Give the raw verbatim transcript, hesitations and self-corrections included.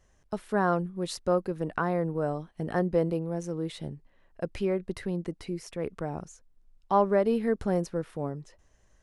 A frown, which spoke of an iron will and unbending resolution, appeared between the two straight brows. Already her plans were formed.